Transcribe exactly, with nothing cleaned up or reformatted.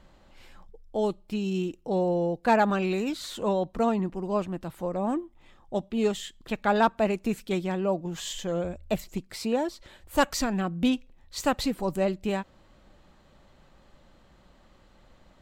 ότι ο Καραμανλής, ο πρώην Υπουργός Μεταφορών, ο οποίος και καλά παραιτήθηκε για λόγους ευθυξίας, θα ξαναμπεί στα ψηφοδέλτια